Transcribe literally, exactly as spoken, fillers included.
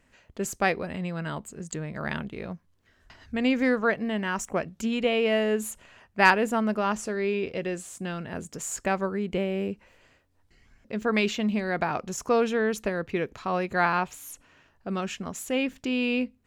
despite what anyone else is doing around you. Many of you have written and asked what D-Day is. That is on the glossary. It is known as Discovery Day. Information here about disclosures, therapeutic polygraphs, emotional safety,